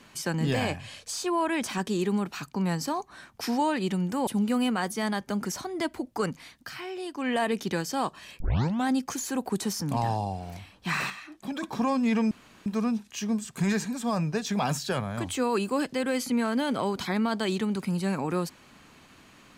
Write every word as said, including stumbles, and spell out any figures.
있었는데 예. 시월을 자기 이름으로 바꾸면서 구월 이름도 존경에 맞지 않았던 그 선대 폭군 칼리굴라를 기려서 로마니쿠스로 고쳤습니다. 아. 야, 근데 그런 이름들은 지금 굉장히 생소한데 지금 안 쓰잖아요. 그렇죠. 이거대로 했으면은 어우 달마다 이름도 굉장히 어려웠어요.